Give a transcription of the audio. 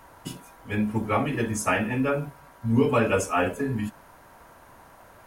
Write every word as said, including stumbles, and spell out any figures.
Nicht, wenn Programme ihr Design ändern, nur weil das alte nicht